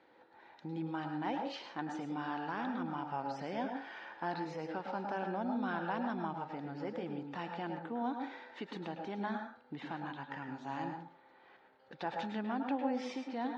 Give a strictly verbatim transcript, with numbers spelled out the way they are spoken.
Ny manaika amin'izay mahalana mahavavy izay a, ary izay fahafantaranao ny mahalana mahavavy anao izay dia mitaky ihany koa fitondran-tena mifanaraka amin'izany. Drafitr'Andriamanitra hoy isika